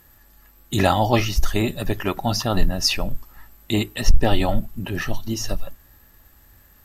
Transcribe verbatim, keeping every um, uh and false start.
Il a enregistré avec le Concert des Nations et Hespérion de Jordi Savall.